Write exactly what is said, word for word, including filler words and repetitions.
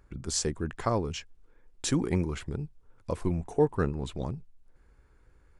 the Sacred College, two Englishmen, of whom Corcoran was one,